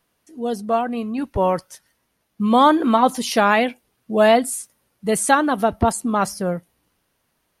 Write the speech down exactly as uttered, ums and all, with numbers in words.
was born in Newport, Monmouthshire, Wales, the son of a postmaster.